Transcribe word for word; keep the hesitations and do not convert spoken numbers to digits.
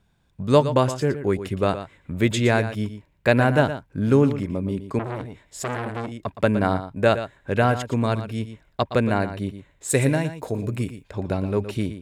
Blockbuster ꯑꯣꯏꯈꯤꯕ ꯕꯤꯖꯌꯒꯤ ꯀꯟꯅꯗꯥ ꯂꯣꯜꯒꯤ ꯃꯃꯤ ꯀꯨꯝꯍꯩ ꯁꯅꯥꯗꯤ ꯑꯞꯄꯟꯅꯥꯗ ꯔꯥꯖꯀꯨꯃꯥꯔꯒꯤ ꯑꯞꯄꯟꯅꯥꯒꯤ ꯁꯦꯍꯅꯥꯏ ꯈꯣꯡꯕꯒꯤ ꯊꯧꯗꯥꯡ ꯂꯧꯈꯤ꯫